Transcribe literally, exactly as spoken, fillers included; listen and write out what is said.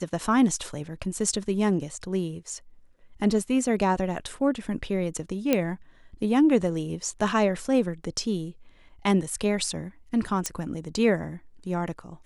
of the finest flavor consist of the youngest leaves, and as these are gathered at four different periods of the year, the younger the leaves, the higher flavored the tea, and the scarcer, and consequently the dearer, the article.